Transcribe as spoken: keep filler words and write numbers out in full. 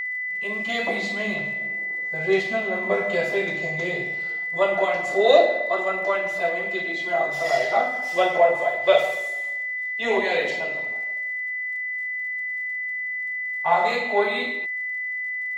इनके बीच में rational number कैसे लिखेंगे? वन पॉइंट फोर और वन पॉइंट सेवन के बीच में आंसर आएगा वन पॉइंट फाइव। बस ये हो गया रेशनल नंबर। आगे कोई